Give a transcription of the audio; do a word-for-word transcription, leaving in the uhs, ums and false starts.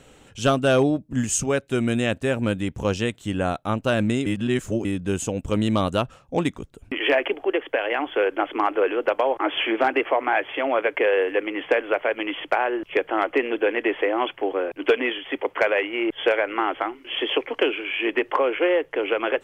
Jean Daou lui souhaite mener à terme des projets qu'il a entamés et de l'effort et de son premier mandat. On l'écoute. J'ai acquis beaucoup d'expérience dans ce mandat-là. D'abord, en suivant des formations avec euh, le ministère des Affaires municipales qui a tenté de nous donner des séances pour euh, nous donner des outils pour travailler sereinement ensemble. C'est surtout que j'ai des projets que j'aimerais